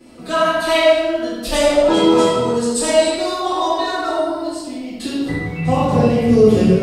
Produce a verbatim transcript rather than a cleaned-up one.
Gotta tell the tale. Let's take a walk down the street to Park Lane.